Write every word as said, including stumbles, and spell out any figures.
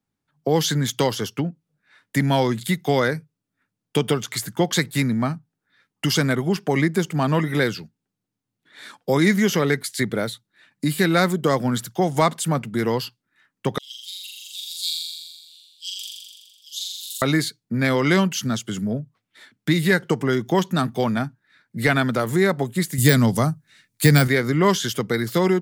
ως συνιστώσεις του, τη μαοϊκή ΚΟΕ, το τροτσκιστικό ξεκίνημα, τους ενεργούς πολίτες του Μανώλη Γλέζου. Ο ίδιος ο Αλέξης Τσίπρας είχε λάβει το αγωνιστικό βάπτισμα του πυρός, το κεφαλής νεολαίων του συνασπισμού, πήγε ακτοπλοϊκό στην Αγκώνα για να μεταβεί από εκεί στη Γένοβα και να διαδηλώσει στο περιθώριο